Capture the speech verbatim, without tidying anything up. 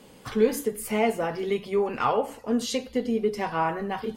löste Caesar die Legion auf und schickte die Veteranen nach